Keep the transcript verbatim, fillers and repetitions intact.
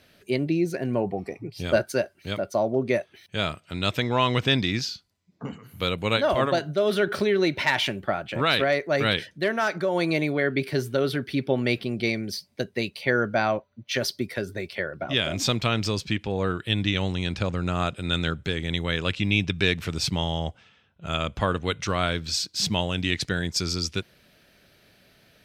Indies and mobile games. Yep. That's it. Yep. That's all we'll get. Yeah, and nothing wrong with indies. But what I no, part but of, those are clearly passion projects, right? right? Like right. they're not going anywhere because those are people making games that they care about just because they care about. Yeah, them. And sometimes those people are indie only until they're not, and then they're big anyway. Like you need the big for the small. Uh, part of what drives small indie experiences is that